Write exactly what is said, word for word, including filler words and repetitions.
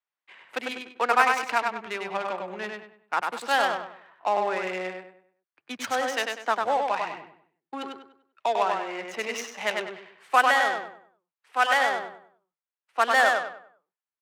Fordi undervejs i kampen blev Holger Rune ret frustreret, og øh, i tredje sæt, der råber han ud over øh, tennishallen, forlad, forlad, forlad.